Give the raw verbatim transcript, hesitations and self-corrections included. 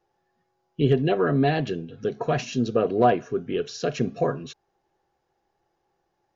He had never imagined that questions about life would be of such importance.